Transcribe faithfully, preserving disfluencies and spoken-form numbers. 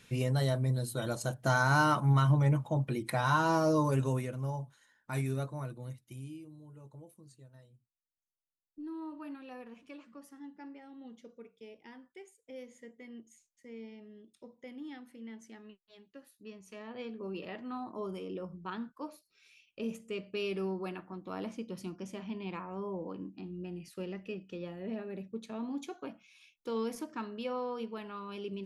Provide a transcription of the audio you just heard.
Bien allá en Venezuela, o sea, está más o menos complicado, el gobierno ayuda con algún estímulo, ¿cómo funciona ahí? No, bueno, la verdad es que las cosas han cambiado mucho porque antes eh, se, ten- se, mm, obtenían financiamientos, bien sea del gobierno o de los bancos, este, pero bueno, con toda la situación que se ha generado en, en Venezuela, que, que ya debes haber escuchado mucho, pues todo eso cambió y bueno,